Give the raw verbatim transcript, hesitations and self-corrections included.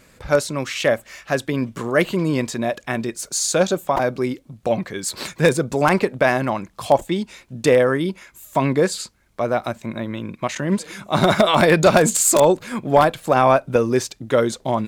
personal chef has been breaking the internet, and it's certifiably bonkers. There's a blanket ban on coffee, dairy, fungus. By that, I think they mean mushrooms, uh, iodized salt, white flour, the list goes on.